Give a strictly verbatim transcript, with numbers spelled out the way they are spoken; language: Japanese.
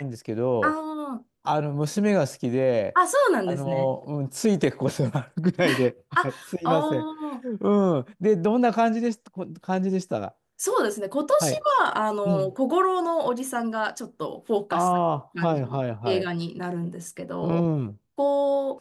んですけど、ああの、娘が好きで、あ、あ、そうなんあですね。の、うん、ついていくことがあるぐらいで、あ、はい、すいません。ああ、うん。で、どんな感じです、こ感じでしたか？そうですね。今年はい。は、あの、うん。小五郎のおじさんがちょっとフォーカスされたああ、感じのはいはいはい。映画になるんですけど、うん。こう、